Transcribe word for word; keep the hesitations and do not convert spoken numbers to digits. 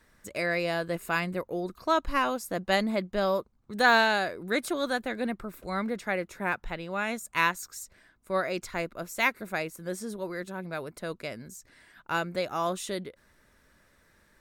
area. They find their old clubhouse that Ben had built. The ritual that they're going to perform to try to trap Pennywise asks for a type of sacrifice. And this is what we were talking about with tokens. Um, they all should